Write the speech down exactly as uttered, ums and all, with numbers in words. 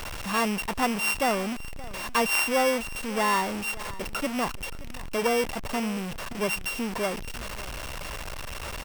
Upon, upon the stone, I strove to rise, but could not. The weight upon me was too great.